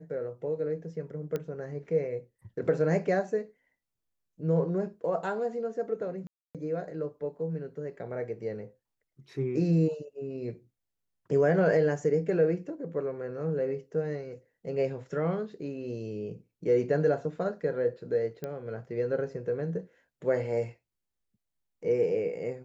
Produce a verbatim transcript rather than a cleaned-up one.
pero los pocos que lo he visto siempre es un personaje que, el personaje que hace, no, no es, aún así no sea protagonista, lleva los pocos minutos de cámara que tiene. Sí. Y, y bueno, en las series que lo he visto, que por lo menos lo he visto en, en Game of Thrones y, y ahorita en The Last of Us, que de hecho me la estoy viendo recientemente, pues es, eh, es